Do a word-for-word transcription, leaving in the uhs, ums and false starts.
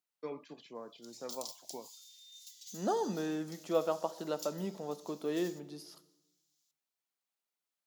autour, tu vois, tu veux savoir tout quoi. Non, mais vu que tu vas faire partie de la famille, qu'on va se côtoyer, je me dis,